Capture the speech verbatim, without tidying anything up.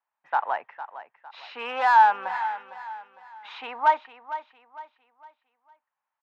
that like? That like? That like? She um. She like. She like. She like. She like.